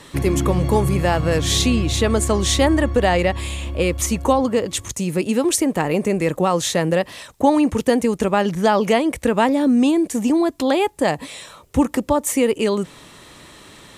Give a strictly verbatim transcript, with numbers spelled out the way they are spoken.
Temos como convidada X, chama-se Alexandra Pereira, é psicóloga desportiva e vamos tentar entender com a Alexandra quão importante é o trabalho de alguém que trabalha a mente de um atleta, porque pode ser ele